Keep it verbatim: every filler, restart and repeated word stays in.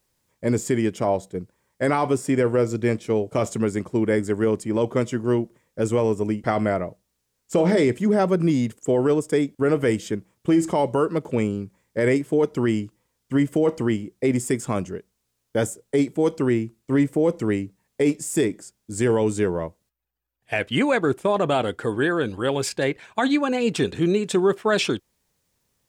in the city of Charleston. And obviously their residential customers include Exit Realty, Low Country Group, as well as Elite Palmetto. So, hey, if you have a need for real estate renovation, please call Bert McQueen at eight four three, three four three, eight six zero zero. That's eight four three, three four three, eight six zero zero. Have you ever thought about a career in real estate? Are you an agent who needs a refresher?